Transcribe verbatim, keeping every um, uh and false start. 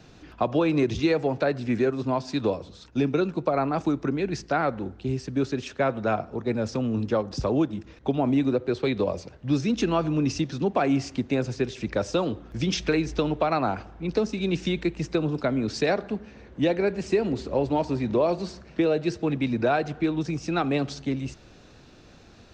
A boa energia é a vontade de viver dos nossos idosos. Lembrando que o Paraná foi o primeiro estado que recebeu o certificado da Organização Mundial de Saúde como amigo da pessoa idosa. Dos vinte e nove municípios no país que têm essa certificação, vinte e três estão no Paraná. Então significa que estamos no caminho certo e agradecemos aos nossos idosos pela disponibilidade e pelos ensinamentos que eles